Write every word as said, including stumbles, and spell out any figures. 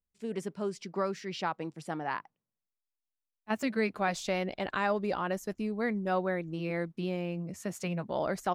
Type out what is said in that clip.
food as opposed to grocery shopping for some of that? That's a great question. And I will be honest with you, we're nowhere near being sustainable or self